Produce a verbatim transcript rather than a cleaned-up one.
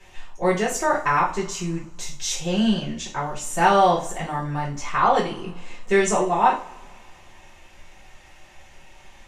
or just our aptitude to change ourselves and our mentality. There's a lot